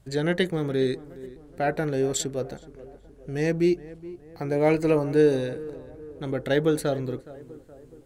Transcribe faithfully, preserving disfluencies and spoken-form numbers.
Genetic memory பேட்டர்னில் யோசிச்சு பார்த்தேன். மேபி அந்த காலத்தில் வந்து நம்ம ட்ரைபல்ஸாக இருந்திருக்கோம்.